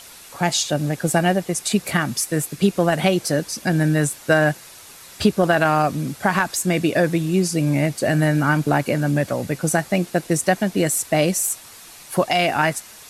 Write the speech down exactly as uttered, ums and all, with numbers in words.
question, because I know that there's two camps. There's the people that hate it, and then there's the people that are perhaps maybe overusing it, and then I'm like in the middle, because I think that there's definitely a space for A I